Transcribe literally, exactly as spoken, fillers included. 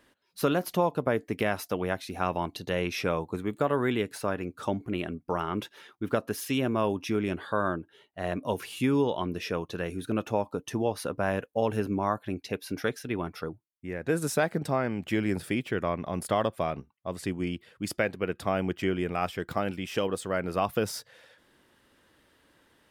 So let's talk about the guest that we actually have on today's show, because we've got a really exciting company and brand. We've got the C M O, Julian Hearn um, of Huel on the show today, who's going to talk to us about all his marketing tips and tricks that he went through. Yeah, this is the second time Julian's featured on, on Startup Fan. Obviously, we, we spent a bit of time with Julian last year, kindly showed us around his office.